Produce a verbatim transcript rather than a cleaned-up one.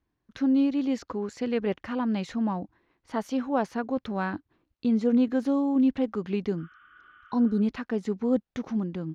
सावथुननि रिलिजखौ सेलेब्रेट खालामनाय समाव सासे हौवासा गथ'आ इनजुरनि गोजौनिफ्राय गोग्लैदों। आं बिनि थाखाय जोबोद दुखु मोनदों।